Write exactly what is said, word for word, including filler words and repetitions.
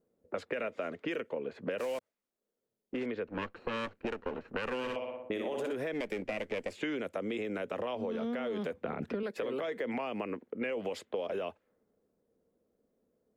Tässä kerätään kirkollisveroa. Ihmiset maksaa kirkollisveroa, niin on se nyt hemmetin tärkeää syynätä, mihin näitä rahoja mm, käytetään. Kyllä, Siellä kyllä. on kaiken maailman neuvostoa ja